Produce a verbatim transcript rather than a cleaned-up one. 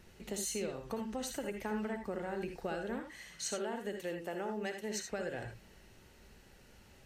Habitació composta de cambra, corral i quadra, solar de trenta-nou metres quadrats.